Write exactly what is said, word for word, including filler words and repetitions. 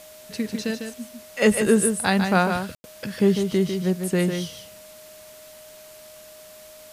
Tütenchips. Es, es ist, ist einfach richtig, richtig witzig. witzig.